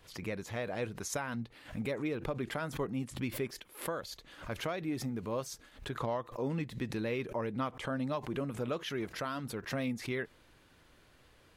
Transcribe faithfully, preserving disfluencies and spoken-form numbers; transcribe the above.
to get his head out of the sand and get real. Public transport needs to be fixed first. I've tried using the bus to Cork only to be delayed or it not turning up. We don't have the luxury of trams or trains here.